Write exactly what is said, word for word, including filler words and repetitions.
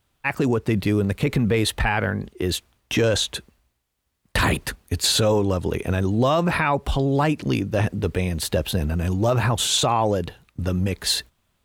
exactly what they do. And the kick and bass pattern is just tight. It's so lovely. And I love how politely the, the band steps in. And I love how solid the mix